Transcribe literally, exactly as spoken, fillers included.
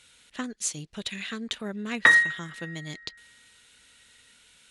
Fancy put her hand to her mouth for half a minute.